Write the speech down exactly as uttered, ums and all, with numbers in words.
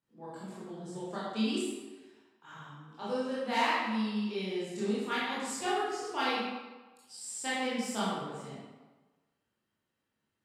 more comfortable in his little front feeties. Um, other than that, he is doing fine. I discovered this is my second summer with him.